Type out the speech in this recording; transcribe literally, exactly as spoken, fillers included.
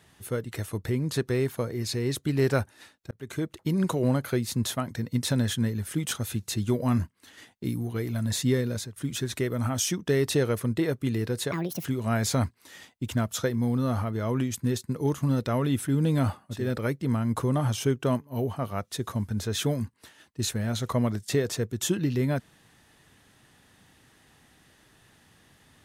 før de kan få penge tilbage for S A S-billetter, der blev købt inden coronakrisen tvang den internationale flytrafik til jorden. E U-reglerne siger ellers, at flyselskaberne har syv dage til at refundere billetter til aflyste flyrejser. I knap tre måneder har vi aflyst næsten otte hundrede daglige flyvninger, og det er, at rigtig mange kunder har søgt om og har ret til kompensation. Desværre så kommer det til at tage betydeligt længere